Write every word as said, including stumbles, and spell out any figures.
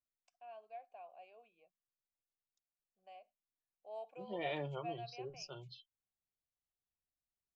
Ah, lugar tal. Aí eu ia, né? Ou pro lugar É, que tiver na realmente, minha mente. interessante.